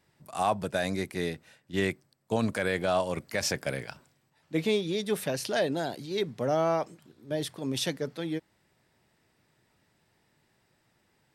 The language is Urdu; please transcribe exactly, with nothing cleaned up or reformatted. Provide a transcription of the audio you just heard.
آپ بتائیں گے کہ یہ کون کرے گا اور کیسے کرے گا؟ دیکھیں یہ جو فیصلہ ہے نا یہ بڑا، میں اس کو ہمیشہ کہتا ہوں یہ